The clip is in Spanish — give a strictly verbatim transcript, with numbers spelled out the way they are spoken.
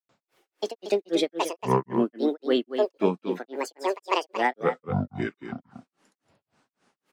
Esto incluye presentación, información para su